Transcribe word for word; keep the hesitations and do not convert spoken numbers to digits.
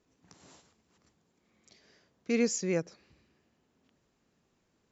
пересвет